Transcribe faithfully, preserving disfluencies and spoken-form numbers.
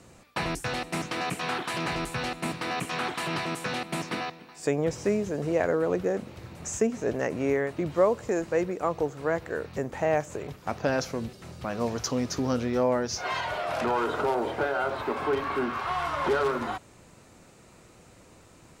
Senior season, he had a really good season that year. He broke his baby uncle's record in passing. I passed for like over twenty-two hundred yards. Norris Cole's pass complete to Darren